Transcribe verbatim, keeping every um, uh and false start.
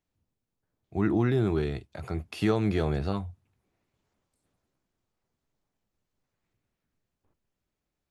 올, 올리는 왜 약간 귀염귀염해서?